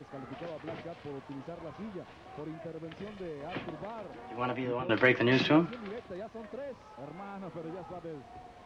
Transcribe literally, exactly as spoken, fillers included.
Descalificado a Black Cat por utilizar la silla por intervención de Arthur Barr. You want to be the one to break the news to him? Ya son tres, hermano, pero ya sabes.